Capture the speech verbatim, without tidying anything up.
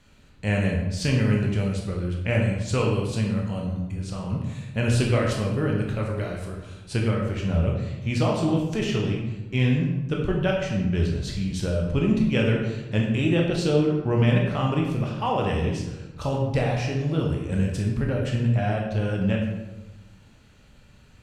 and a singer in the Jonas Brothers, and a solo singer on his own, and a cigar smoker and the cover guy for Cigar Aficionado. He's also officially in the production business. He's uh, putting together an eight-episode romantic comedy for the holidays called Dash and Lily, and it's in production at uh, Net.